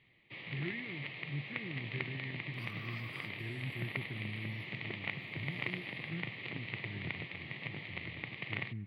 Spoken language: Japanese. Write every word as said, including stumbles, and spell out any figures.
ベルリンはもちろんベルリンフィルムもありますし、ベルリントリコテルもありますし、本当にクラシックな世界だったんですよ。